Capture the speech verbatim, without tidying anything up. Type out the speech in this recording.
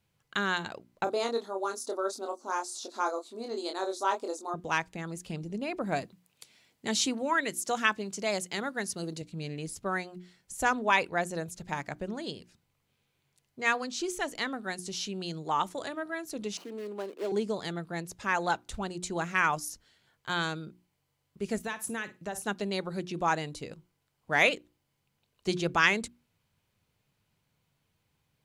uh, abandoned her once diverse middle-class Chicago community, and others like it as more black families came to the neighborhood. Now, she warned it's still happening today as immigrants move into communities, spurring some white residents to pack up and leave. Now, when she says immigrants, does she mean lawful immigrants, or does she mean when illegal immigrants pile up twenty to a house? Um, because that's not that's not the neighborhood you bought into, right? Did you buy into